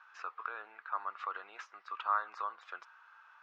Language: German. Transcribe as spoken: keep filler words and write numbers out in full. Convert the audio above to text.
Diese Brillen kann man vor der nächsten totalen Sonnenfinsternis